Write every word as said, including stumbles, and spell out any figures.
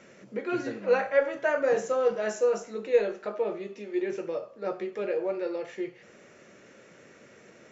Because like every time I saw I saw looking at a couple of YouTube videos about the people that won the lottery